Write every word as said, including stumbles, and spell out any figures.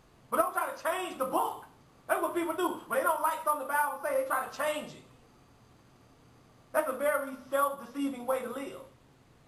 But don't try to change the book. That's what people do. When they don't like something the Bible says, they try to change it. That's a very self-deceiving way to live.